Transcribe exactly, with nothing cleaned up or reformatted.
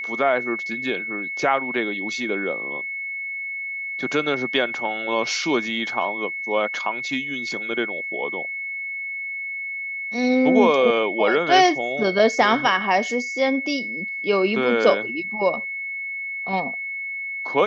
不再是仅仅是加入这个游戏的人了，就真的是变成了设计一场怎么说呀，长期运行的这种活动。嗯，不过我认为从对此的想法还是先第有一步走一步，嗯。